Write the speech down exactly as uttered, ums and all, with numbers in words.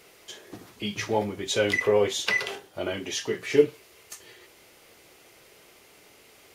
each one with its own price and own description.